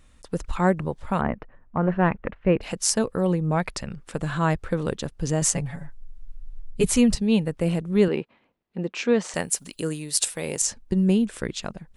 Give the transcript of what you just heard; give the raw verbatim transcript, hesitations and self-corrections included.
with pardonable pride on the fact that fate had so early marked him for the high privilege of possessing her. It seemed to me that they had really, in the truest sense of the ill-used phrase, been made for each other.